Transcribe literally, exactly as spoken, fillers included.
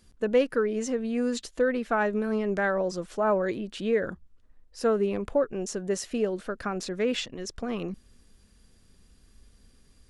The bakeries have used thirty-five million barrels of flour each year, so the importance of this field for conservation is plain.